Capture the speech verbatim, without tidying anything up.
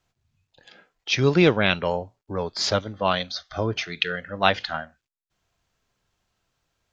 Julia Randall wrote seven volumes of poetry during her lifetime.